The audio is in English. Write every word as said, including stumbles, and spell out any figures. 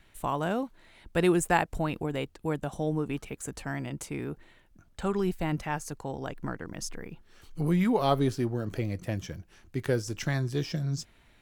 follow. But it was that point where they where the whole movie takes a turn into totally fantastical, like, murder mystery. Well, you obviously weren't paying attention because the transitions